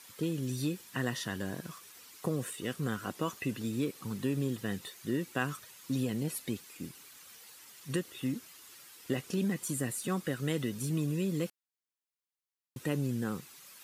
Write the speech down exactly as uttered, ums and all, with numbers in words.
liées à la chaleur, confirme un rapport publié en deux mille vingt-deux par l'I N S P Q. De plus, la climatisation permet de diminuer les contaminants